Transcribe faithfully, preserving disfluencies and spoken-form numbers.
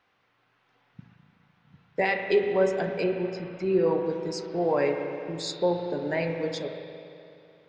that it was unable to deal with this boy who spoke the language of